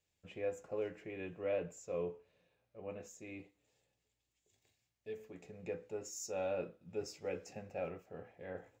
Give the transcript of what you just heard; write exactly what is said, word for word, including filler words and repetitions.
She has color treated red, so I want to see if we can get this uh, this red tint out of her hair.